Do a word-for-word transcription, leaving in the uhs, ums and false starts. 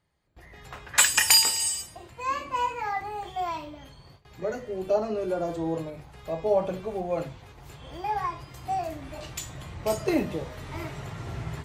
ഇവിടെ കൂട്ടാനൊന്നും ഇല്ലടാ ചോറിന്. പപ്പ ഹോട്ടലിലേക്ക് പോവാണ്. പത്ത് മിനിറ്റോ?